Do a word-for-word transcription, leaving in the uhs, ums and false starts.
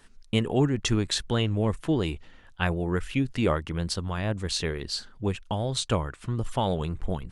In order to explain more fully, I will refute the arguments of my adversaries, which all start from the following point.